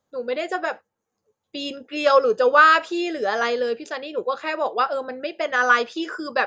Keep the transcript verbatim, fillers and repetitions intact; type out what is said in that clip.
หนูไม่ได้จะแบบปีนเกลียวหรือจะว่าพี่หรืออะไรเลยพี่ซันนี่หนูก็แค่บอกว่าเออมันไม่เป็นอะไรพี่คือแบบ